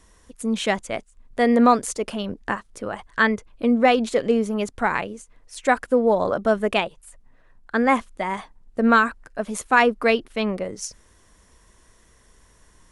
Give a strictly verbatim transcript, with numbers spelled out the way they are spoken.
and shut it. Then the monster came after it, and, enraged at losing his prize, struck the wall above the gate, and left there the mark of his five great fingers.